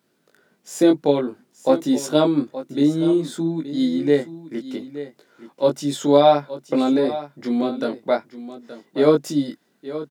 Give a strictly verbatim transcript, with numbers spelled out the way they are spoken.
Saint Paul oti sram benyi su yiyile like, oti swa plan le jumadan kpa, e oti